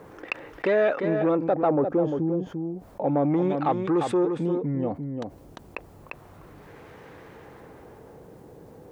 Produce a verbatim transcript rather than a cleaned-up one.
Ke ngulan tata mo cuan su omami abloso ni nyo.